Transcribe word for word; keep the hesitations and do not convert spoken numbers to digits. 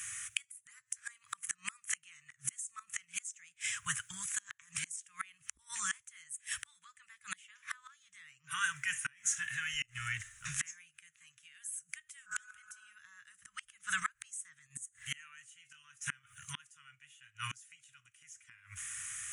It's that time of the month again, this month in history, with author and historian Paul Letters. Paul, welcome back on the show. How are you doing? Hi, I'm good, thanks. How are you doing? Very good, thank you. It was good to bump into you uh, over the weekend for the Rugby Sevens. Yeah, I achieved a lifetime, lifetime ambition. I was featured on the Kiss Cam.